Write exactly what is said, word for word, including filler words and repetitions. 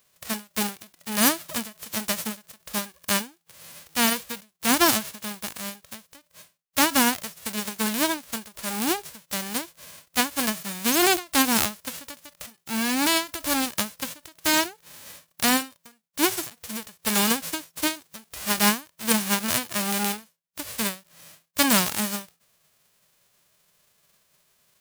Cannabinoid nach und setzt sich an dessen Rezeptoren an, da es für die GABA-Ausschüttung beeinträchtigt. GABA ist für die Regulierung von Dopamin zuständig. Davon, dass weniger GABA ausgeschüttet wird, kann mehr Dopamin ausgeschüttet werden. Ähm, und dieses aktiviert das Belohnungssystem und tada, wir haben ein angenehmes Gefühl. Genau, also